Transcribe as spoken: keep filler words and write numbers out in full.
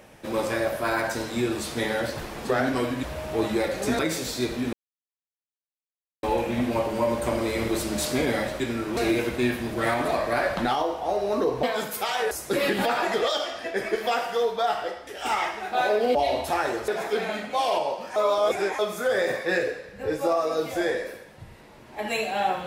You must have five, ten years experience. So, right. You know, you, or you have to relationship, you know. You want the woman coming in with some experience, getting to lay everything from the ground up, right? No, I don't want no bald tires. if, I go, if I go back, God, I don't want bald tires. It's to be bald. Uh, I'm saying. It's all I'm saying. I think, um,